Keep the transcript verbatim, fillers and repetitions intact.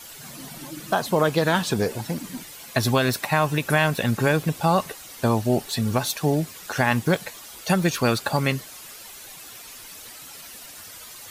That's what I get out of it, I think. As well as Calverley Grounds and Grosvenor Park, there are walks in Rust Hall, Cranbrook, Tunbridge Wells Common,